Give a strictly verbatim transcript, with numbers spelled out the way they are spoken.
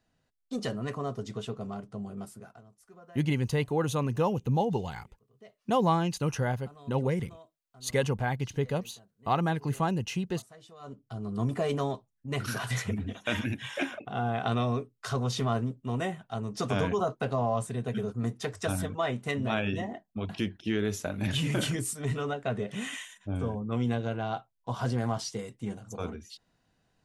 金ちゃんのね、この後自己紹介もあると思いますが、あの筑波大学 You can even take orders on the go with the mobile app. No lines, no traffic, no waiting. Schedule package pickups. Automatically find the cheapest. 最初はあの飲み会のね、あの鹿児島のね、あのちょっとどこだったかは忘れたけど、はい、めちゃくちゃ狭い店内でね、はい、もうぎゅっぎゅうでしたね。ぎゅうぎゅう詰めの中で、はい、そう飲みながら、おはじめましてっていうようなことです。